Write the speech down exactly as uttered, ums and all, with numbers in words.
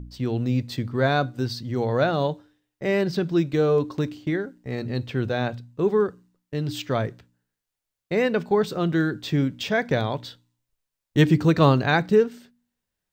So you'll need to grab this U R L and simply go click here and enter that over in Stripe. And of course, under to checkout, if you click on active,